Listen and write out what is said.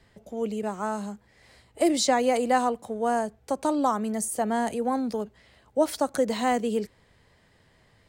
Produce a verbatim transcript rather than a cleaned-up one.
قولي معاها: ارجع يا إله القوات، تطلع من السماء وانظر وافتقد هذه